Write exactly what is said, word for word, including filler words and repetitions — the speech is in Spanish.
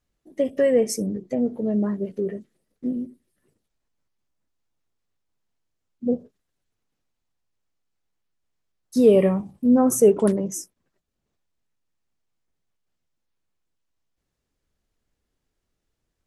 Te estoy diciendo, tengo que comer más verduras. Mm, lo quiero, no sé con eso.